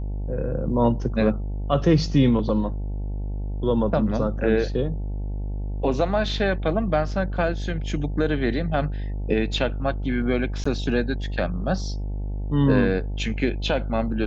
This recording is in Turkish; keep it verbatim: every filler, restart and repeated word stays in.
Ee, mantıklı. Evet. Ateş diyeyim o zaman. Bulamadım Tamam. zaten bir Ee, şey. O zaman şey yapalım. Ben sana kalsiyum çubukları vereyim. Hem e, çakmak gibi böyle kısa sürede tükenmez. Hmm. E, çünkü çakmağın biliyorsun